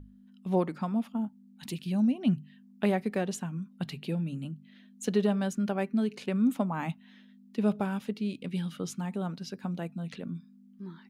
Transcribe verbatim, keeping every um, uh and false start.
og hvor det kommer fra, og det giver jo mening, og jeg kan gøre det samme, og det giver jo mening. Så det der med sådan, der var ikke noget i klemme for mig, det var bare fordi, at vi havde fået snakket om det, så kom der ikke noget i klemme. Nej.